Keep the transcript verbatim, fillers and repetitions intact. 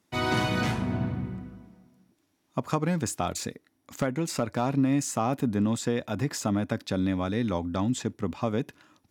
अब खबरें विस्तार से। फेडरल सरकार ने सात दिनों से अधिक समय तक चलने वाले लॉकडाउन से प्रभावित